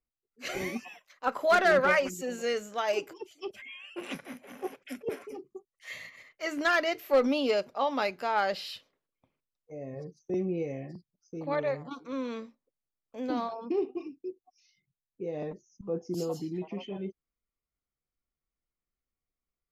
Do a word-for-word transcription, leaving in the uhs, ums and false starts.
A quarter of rice is, is like, it's not it for me. Oh my gosh. Yeah, same here. Same quarter, here. No. Yes, but you know, the nutritionist